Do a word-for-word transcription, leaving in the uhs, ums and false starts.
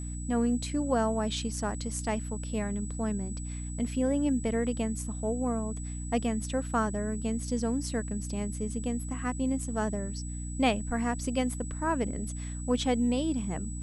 knowing too well why she sought to stifle care and employment, and feeling embittered against the whole world, against her father, against his own circumstances, against the happiness of others, nay, perhaps against the providence which had made him